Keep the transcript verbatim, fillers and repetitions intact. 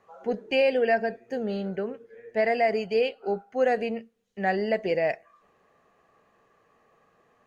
புத்தேள் உலகத்து மீண்டும் பெறலரிதே ஒப்புரவின் நல்ல பிற.